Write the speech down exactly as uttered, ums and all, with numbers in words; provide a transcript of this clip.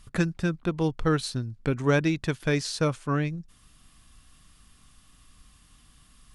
contemptible person, but ready to face suffering?